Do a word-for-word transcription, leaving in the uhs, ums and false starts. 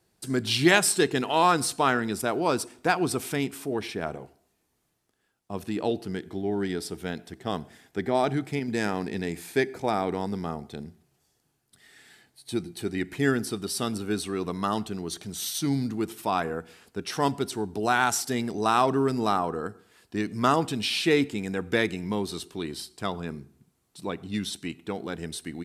As majestic and awe-inspiring as that was, that was a faint foreshadow of the ultimate glorious event to come. The God who came down in a thick cloud on the mountain, to the, to the appearance of the sons of Israel, the mountain was consumed with fire. The trumpets were blasting louder and louder. The mountain shaking, and they're begging, Moses, please, tell him, like you speak, don't let him speak. We